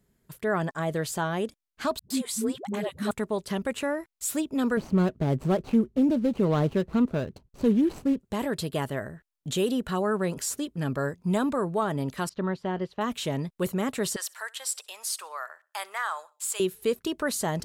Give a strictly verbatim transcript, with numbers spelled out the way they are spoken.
Softer on either side, helps you sleep at a comfortable temperature. Sleep Number smart beds let you individualize your comfort, so you sleep better together. J D Power ranks Sleep Number number one in customer satisfaction with mattresses purchased in-store. And now, save fifty percent